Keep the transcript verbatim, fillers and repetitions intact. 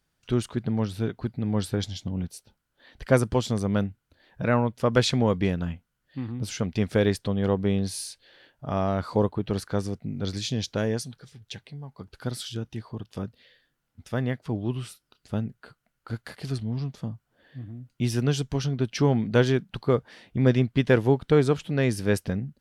туристи, които не можеш да, които не можеш да срещнеш на улицата. Така започна за мен. Реално това беше моя би ен ай. Mm-hmm. Да слушам Тим Ферис, Тони Робинс, а, хора, които разказват различни неща. И аз съм такъв, чакай малко, как така разсъждават тия хора? Това, това е някаква лудост. Това е, как, как е възможно това? Mm-hmm. И изведнъж започнах да чувам. Даже тук има един Питър Вълк, той изобщо не е известен.